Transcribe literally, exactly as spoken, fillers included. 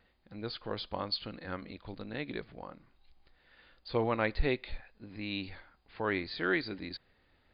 and this corresponds to an m equal to negative one. So when I take the Fourier series of these,